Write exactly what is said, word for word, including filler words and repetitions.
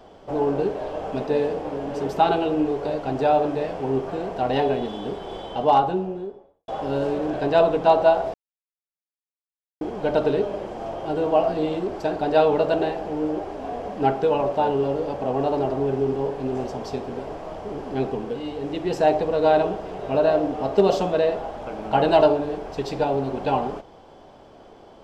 അതുകൊണ്ട് മറ്റേ സംസ്ഥാനങ്ങളിൽ നിന്നൊക്കെ കഞ്ചാവിൻ്റെ ഒഴുക്ക് തടയാൻ കഴിഞ്ഞിട്ടുണ്ട്. അപ്പോൾ അതിൽ നിന്ന് കഞ്ചാവ് കിട്ടാത്ത ഘട്ടത്തിൽ അത് ഈ കഞ്ചാവ് ഇവിടെ തന്നെ നട്ട് വളർത്താനുള്ള ഒരു പ്രവണത നടന്നു വരുന്നുണ്ടോ എന്നുള്ളൊരു സംശയത്തിൽ ഞങ്ങൾക്കുണ്ട്. ഈ N D P S act പ്രകാരം വളരെ പത്ത് വർഷം വരെ കഠിനടവിന് ശിക്ഷിക്കാവുന്ന കുറ്റമാണ്.